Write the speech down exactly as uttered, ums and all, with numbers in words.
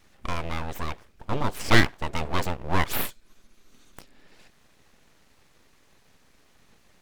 And I was like, almost shocked that there wasn't worse.